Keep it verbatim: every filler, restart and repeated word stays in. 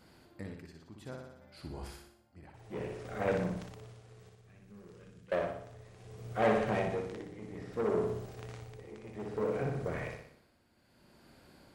en el que se escucha su voz. Mira. Yes, I know. I know that I find that it is so, it is so unbiased.